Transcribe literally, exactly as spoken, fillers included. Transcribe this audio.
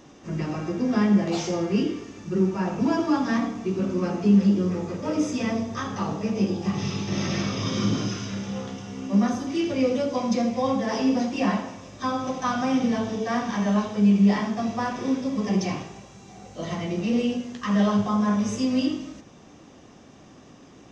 mendapat dukungan dari Polri berupa dua ruangan di Perguruan Tinggi Ilmu Kepolisian atau P T I K. Memasuki periode Komjen Pol Dai Bahtiar, hal pertama yang dilakukan adalah penyediaan tempat untuk bekerja. Lahan yang dipilih adalah Pamardi Siwi